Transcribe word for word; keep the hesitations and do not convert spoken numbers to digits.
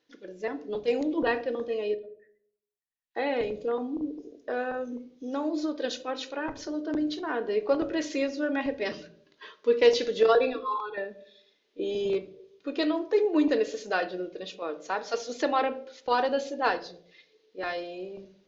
por exemplo. Não tem um lugar que eu não tenha ido. É, então, ah, não uso o transporte para absolutamente nada. E quando eu preciso, eu me arrependo. Porque é tipo de hora em hora. E porque não tem muita necessidade do transporte, sabe? Só se você mora fora da cidade. E aí.